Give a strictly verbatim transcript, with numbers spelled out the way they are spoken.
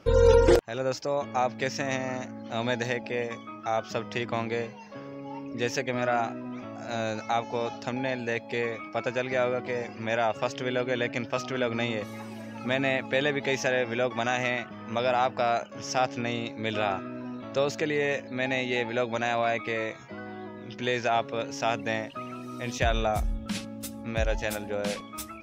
Hello दोस्तों, आप कैसे हैं? उम्मीद है कि आप सब ठीक होंगे। जैसे कि मेरा आपको थंबनेल देख के पता चल गया होगा कि मेरा फ़र्स्ट व्लॉग है, लेकिन फ़र्स्ट व्लॉग नहीं है। मैंने पहले भी कई सारे व्लॉग बनाए हैं, मगर आपका साथ नहीं मिल रहा, तो उसके लिए मैंने ये व्लॉग बनाया हुआ है कि प्लीज़ आप साथ दें। इंशाअल्लाह मेरा चैनल जो है